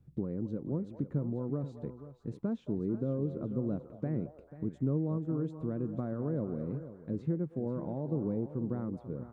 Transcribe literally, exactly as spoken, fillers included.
Lands at once become more rustic, especially those of the left bank, which no longer is threaded by a railway, as heretofore all the way from Brownsville.